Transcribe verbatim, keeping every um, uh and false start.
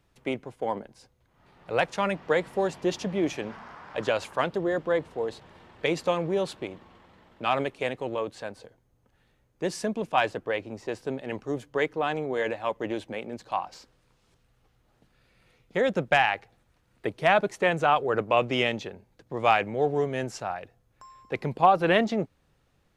speed performance. Electronic brake force distribution adjusts front to rear brake force based on wheel speed, not a mechanical load sensor. This simplifies the braking system and improves brake lining wear to help reduce maintenance costs. Here at the back, the cab extends outward above the engine to provide more room inside. The composite engine